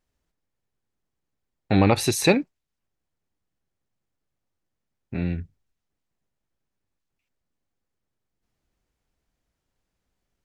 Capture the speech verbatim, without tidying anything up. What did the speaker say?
هما نفس السن؟ مم.